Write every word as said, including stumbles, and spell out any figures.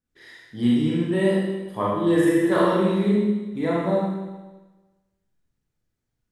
Yediğimde farklı lezzetleri alabildiğim bir yandan